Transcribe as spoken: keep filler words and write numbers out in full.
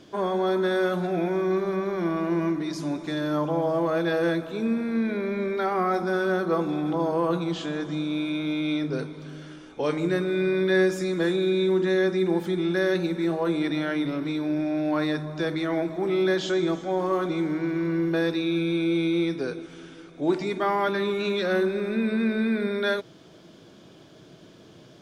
وما هم بسكارى ولكن عذاب الله شديد ومن الناس من يجادل في الله بغير علم ويتبع كل شيطان مريد كتب عليه أنه